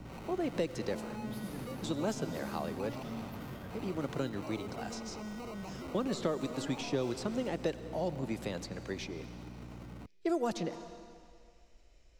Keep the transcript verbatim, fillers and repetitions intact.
Well, they beg to differ. There's a lesson there, Hollywood. Maybe you want to put on your reading glasses. I wanted to start with this week's show with something I bet all movie fans can appreciate. You ever watch an